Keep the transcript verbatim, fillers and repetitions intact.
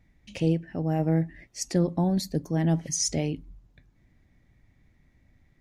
Cape, however, still owns the Glenup estate.